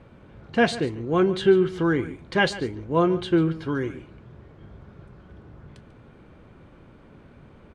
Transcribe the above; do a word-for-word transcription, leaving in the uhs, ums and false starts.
Testing, one, two, three. Testing, one, two, three.